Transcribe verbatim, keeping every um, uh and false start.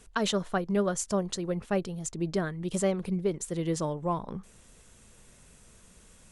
I shall fight no less staunchly when fighting has to be done, because I am convinced that it is all wrong.